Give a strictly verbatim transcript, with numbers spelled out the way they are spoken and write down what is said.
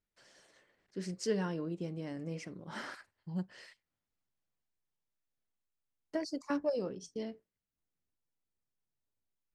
就是质量有一点点那什么，但是它会有一些。